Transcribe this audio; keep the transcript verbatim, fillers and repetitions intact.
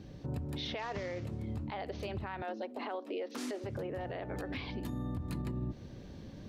shattered, and at the same time I was like the healthiest physically that I've ever been.